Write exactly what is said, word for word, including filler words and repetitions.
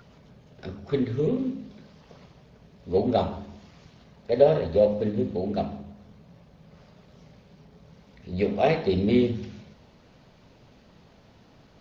khuynh hướng ngủ ngầm, cái đó là do khuynh hướng ngủ ngầm. Dục ái triền miên